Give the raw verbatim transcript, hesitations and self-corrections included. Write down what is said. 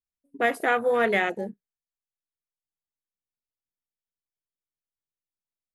Bastava uma olhada.